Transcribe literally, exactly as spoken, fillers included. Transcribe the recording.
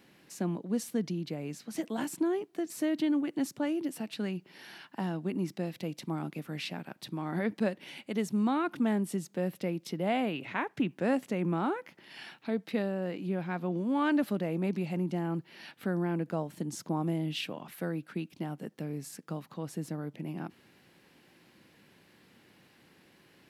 some Whistler D Js. Was it last night that Surgeon and Witness played? It's actually uh, Whitney's birthday tomorrow. I'll give her a shout out tomorrow. But it is Mark Manz's birthday today. Happy birthday, Mark. Hope uh, you have a wonderful day. Maybe you're heading down for a round of golf in Squamish or Furry Creek now that those golf courses are opening up.